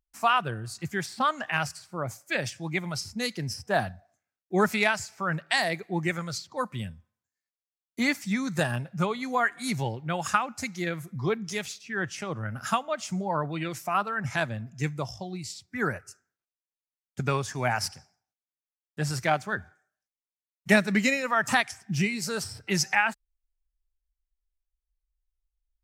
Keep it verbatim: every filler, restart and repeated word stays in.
Fathers, if your son asks for a fish, we'll give him a snake instead. Or if he asks for an egg, we'll give him a scorpion. If you then, though you are evil, know how to give good gifts to your children, how much more will your Father in heaven give the Holy Spirit to those who ask him? This is God's word. Again, at the beginning of our text, Jesus is asking